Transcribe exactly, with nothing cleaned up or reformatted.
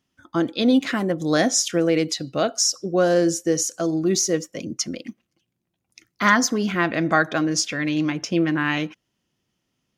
on any kind of list related to books was this elusive thing to me. As we have embarked on this journey, my team and I,